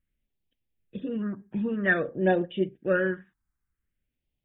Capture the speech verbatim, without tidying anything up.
he he no, noted was